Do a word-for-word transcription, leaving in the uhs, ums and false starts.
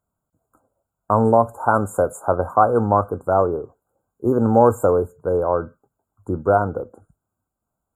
Unlocked handsets have a higher market value, even more so if they are debranded.